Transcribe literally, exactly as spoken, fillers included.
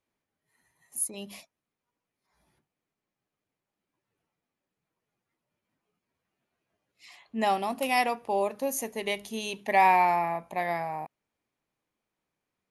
Sim. Não, não tem aeroporto, você teria que ir para para